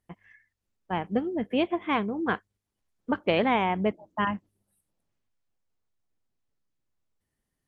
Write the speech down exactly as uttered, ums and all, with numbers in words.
và đứng về phía khách hàng đúng không ạ? Bất kể là bên nào sai.